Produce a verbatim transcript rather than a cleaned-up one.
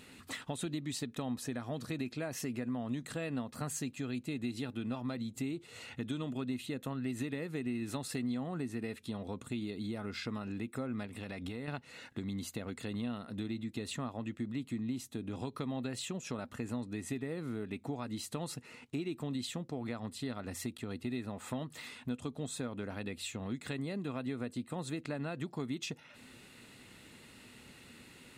En ce début septembre, c'est la rentrée des classes également en Ukraine, entre insécurité et désir de normalité. De nombreux défis attendent les élèves et les enseignants, les élèves qui ont repris hier le chemin de l'école malgré la guerre. Le ministère ukrainien de l'Éducation a rendu public une liste de recommandations sur la présence des élèves, les cours à distance et les conditions pour garantir la sécurité des enfants. Notre consoeur de la rédaction ukrainienne de Radio Vatican, Svetlana Dukovic,